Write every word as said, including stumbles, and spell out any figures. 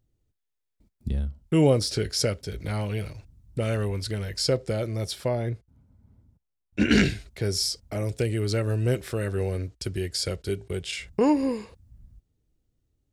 Yeah. Who wants to accept it? Now, you know, not everyone's going to accept that, and that's fine. Because I don't think it was ever meant for everyone to be accepted, which